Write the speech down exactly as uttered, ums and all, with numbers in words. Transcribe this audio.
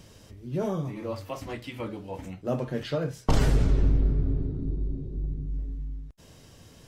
Ja. Digga, du hast fast meinen Kiefer gebrochen. Laber kein Scheiß.